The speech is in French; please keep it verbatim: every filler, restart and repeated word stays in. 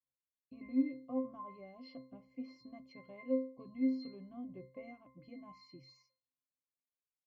Il eut hors mariage un fils naturel connu sous le nom de père Bienassis.